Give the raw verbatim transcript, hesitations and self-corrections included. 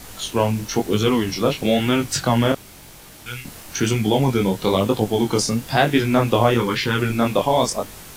Storm çok özel oyuncular ama onların tıkanmaya çözüm bulamadığı noktalarda Topolukas'ın her birinden daha yavaş, her birinden daha az